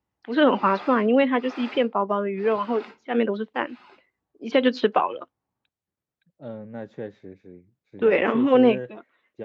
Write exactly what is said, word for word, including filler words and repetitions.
不是很划算，因为它就是一片薄薄的鱼肉，然后下面都是饭，一下就吃饱了。嗯，那确实是是这对，样。然其后那实个，讲